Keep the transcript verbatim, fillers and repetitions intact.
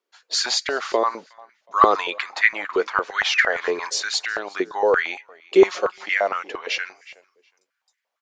Sister von Brani continued with her voice training, and Sister Ligori gave her piano tuition.